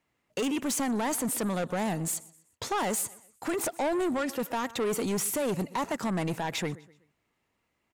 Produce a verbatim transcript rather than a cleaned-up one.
eighty percent less than similar brands. Plus, Quince only works with factories that use safe and ethical manufacturing